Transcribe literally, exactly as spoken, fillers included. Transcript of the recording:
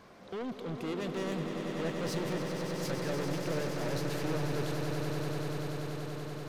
Und umgebende Bergmassive sind, glaube ich, mittlerweile eintausendvierhundert